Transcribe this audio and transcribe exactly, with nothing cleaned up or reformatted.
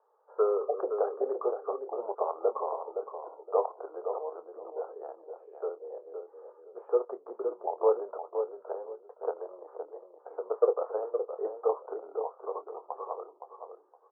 ممكن تحكي لي قصة تكون متعلقة بالضغط اللي انت مريت بيه ده؟ يعني يعني مش شرط تجيب الموضوع اللي انت كنت فاهم تكلمني فيه عشان بس ابقى فاهم ايه الضغط اللي وصلك للمرحلة دي.